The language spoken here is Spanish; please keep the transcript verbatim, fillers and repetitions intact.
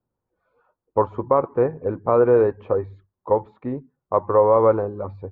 Por su parte, el padre de Chaikovski aprobaba el enlace.